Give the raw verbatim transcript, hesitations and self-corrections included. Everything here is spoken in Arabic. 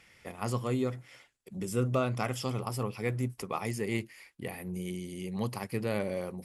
يعني عايز اغير. بالذات بقى انت عارف شهر العسل والحاجات دي بتبقى عايزه ايه، يعني متعه كده